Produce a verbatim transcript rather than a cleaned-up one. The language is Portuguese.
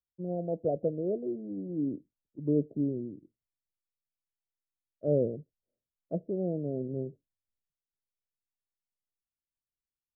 uma omoplata nele e meio que. É. Assim, no, no,